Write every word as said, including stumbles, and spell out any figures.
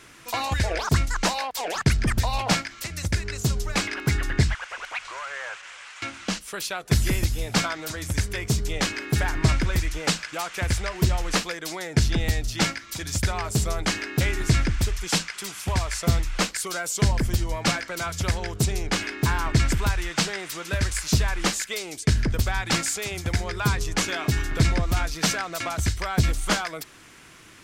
All, all, all in this business of rap. Go ahead. Fresh out the gate again, time to raise the stakes again. Fatten my plate again. Y'all cats know we always play to win. G N G to the stars, son. Haters took this shit too far, son. So that's all for you. I'm wiping out your whole team. I'll splatter your dreams with lyrics to shatter your schemes. The badder you seem, the more lies you tell. The more lies you sound, about surprise you fell.